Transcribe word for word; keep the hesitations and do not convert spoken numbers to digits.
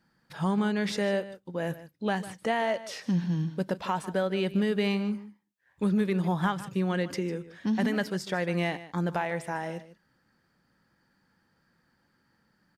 homeownership, with less debt, mm-hmm. with the possibility of moving, with moving the whole house if you wanted to. Mm-hmm. I think that's what's driving it on the buyer side.